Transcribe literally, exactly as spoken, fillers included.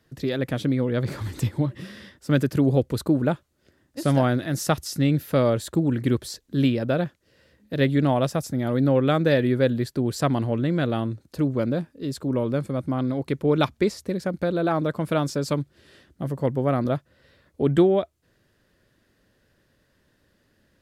tre eller kanske mer år, jag kommer inte ihåg, som heter Tro, hopp och skola. Just som det. var en, en satsning för skolgruppsledare. Regionala satsningar, och i Norrland är det ju väldigt stor sammanhållning mellan troende i skolåldern, för att man åker på lappis till exempel eller andra konferenser som man får koll på varandra. Och då